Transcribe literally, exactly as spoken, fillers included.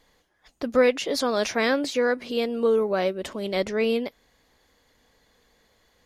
The bridge is on the Trans-European motorway between Edrine